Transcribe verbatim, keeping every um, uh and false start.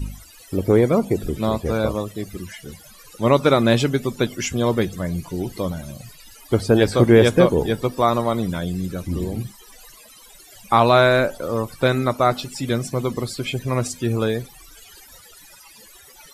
No to je velký průšvih. No to jako. je velký průšvih. Ono teda ne, že by to teď už mělo být venku, to ne. To se neshoduje s tebou. Je to plánovaný na jiný datum. Hmm. Ale v ten natáčecí den jsme to prostě všechno nestihli.